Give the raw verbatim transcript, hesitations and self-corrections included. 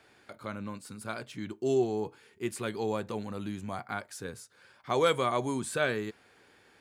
that kind of nonsense attitude, or it's like, oh, I don't want to lose my access. However, I will say,